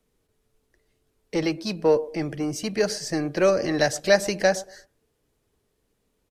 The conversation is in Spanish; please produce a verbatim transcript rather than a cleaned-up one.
El equipo en principio se centró en las clásicas